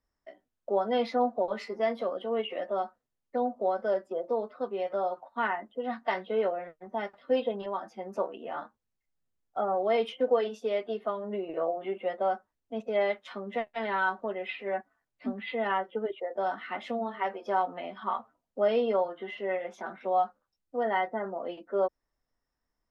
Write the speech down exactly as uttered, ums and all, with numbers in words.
国内生活时间久了，就会觉得生活的节奏特别的快，就是感觉有人在推着你往前走一样。呃，我也去过一些地方旅游，我就觉得那些城镇呀，或者是城市啊，就会觉得还生活还比较美好。我也有就是想说，未来在某一个